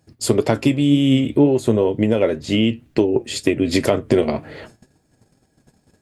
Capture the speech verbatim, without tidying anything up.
その焚き火をその見ながらじーっとしてる時間っていうのが